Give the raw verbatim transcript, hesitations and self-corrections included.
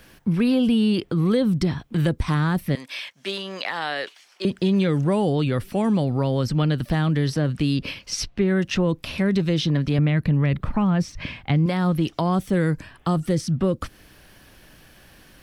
really lived the path and being uh, in, in your role, your formal role as one of the founders of the Spiritual Care Division of the American Red Cross, and now the author of this book,